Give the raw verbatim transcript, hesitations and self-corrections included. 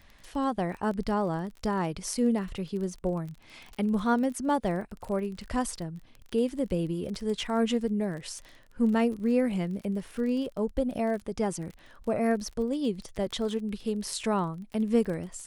Father Abdallah died soon after he was born, and Muhammad's mother, according to custom, gave the baby into the charge of a nurse who might rear him in the free, open air of the desert, where Arabs believed that children became strong and vigorous.